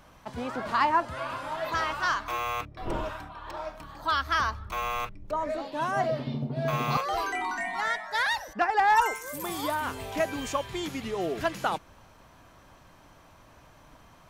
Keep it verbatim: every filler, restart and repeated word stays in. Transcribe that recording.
นาทีสุดท้ายครับซ้ายค่ะขวาค่ะรอบสุดท้ายยากจังได้แล้วไม่ยากแค่ดูช้อปปี้วิดีโอขั้นต่ำ